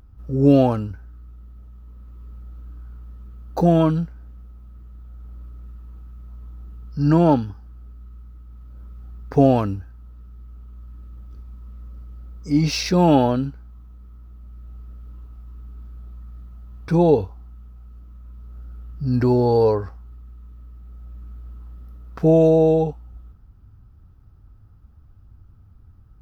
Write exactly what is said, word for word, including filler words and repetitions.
one. Con, nom, pon. Ishon, to, door. Po,